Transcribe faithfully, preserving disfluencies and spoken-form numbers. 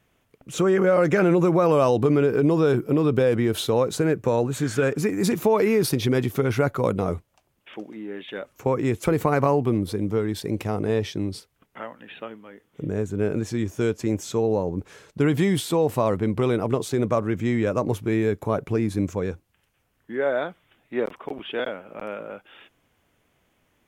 So here we are again, another Weller album and another another baby of sorts, isn't it, Paul? This is uh, is it is it forty years since you made your first record now? Forty years, yeah. Forty years, twenty-five albums in various incarnations. Apparently so, mate. Amazing, isn't it? And this is your thirteenth solo album. The reviews so far have been brilliant. I've not seen a bad review yet. That must be uh, quite pleasing for you. Yeah, yeah, of course, yeah. Uh,